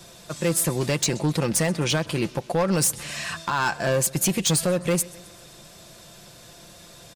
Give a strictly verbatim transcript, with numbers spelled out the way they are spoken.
predstavu u Dečijem kulturnom centru Žak ili Pokornost, a specifičnost ove predstave